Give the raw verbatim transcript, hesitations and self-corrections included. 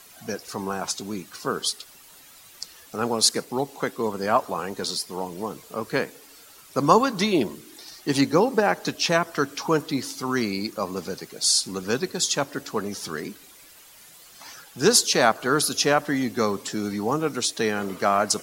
bit from last week first. And I'm going to skip real quick over the outline because it's the wrong one. Okay. The Moedim. If you go back to chapter twenty-three of Leviticus, Leviticus chapter twenty-three, this chapter is the chapter you go to if you want to understand God's